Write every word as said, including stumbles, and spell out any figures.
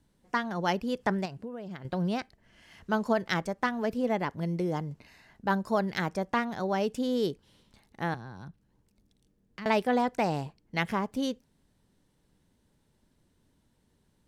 ตั้งเอาไว้ที่ตำแหน่งผู้บริหารตรงเนี้ยบางคนอาจจะตั้งไว้ที่ระดับเงินเดือนบางคนอาจจะตั้งเอาไว้ที่เอ่ออะไรก็แล้วแต่นะคะที่